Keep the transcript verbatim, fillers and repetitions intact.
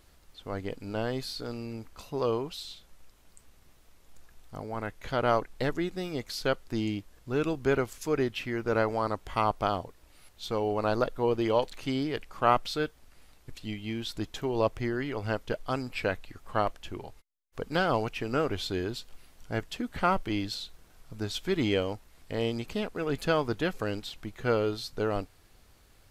So I get nice and close. I want to cut out everything except the little bit of footage here that I want to pop out. So when I let go of the Alt key, it crops it. If you use the tool up here, you'll have to uncheck your crop tool. But now what you'll notice is I have two copies of this video, and you can't really tell the difference because they're on